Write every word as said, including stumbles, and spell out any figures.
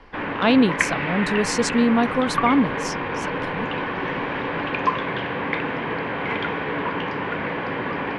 I need someone to assist me in my correspondence, said Kenneth.